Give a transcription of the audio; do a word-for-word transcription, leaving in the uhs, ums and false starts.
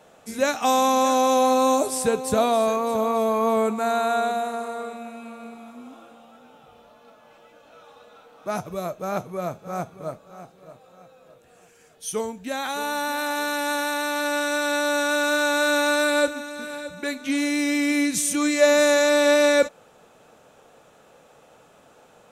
ز آستانم به به به به به به سوگند بگی سوی